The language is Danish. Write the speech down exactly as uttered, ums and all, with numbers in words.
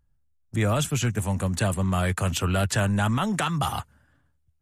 Vi har også forsøgt at få en kommentar fra Marie Consolata Namangamba.